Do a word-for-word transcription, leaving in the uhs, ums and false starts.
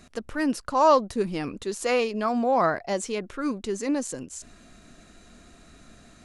The prince called to him to say no more, as he had proved his innocence.